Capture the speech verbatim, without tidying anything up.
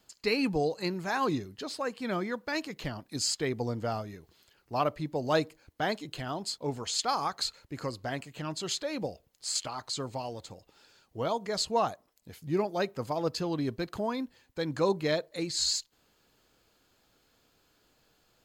stable in value, just like, you know, your bank account is stable in value. A lot of people like bank accounts over stocks because bank accounts are stable. Stocks are volatile. Well, guess what? If you don't like the volatility of Bitcoin, then go get a